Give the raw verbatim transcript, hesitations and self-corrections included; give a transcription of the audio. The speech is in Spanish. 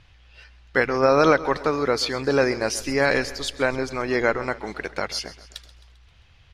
Pero dada la corta duración de la dinastía estos planes no llegaron a concretarse.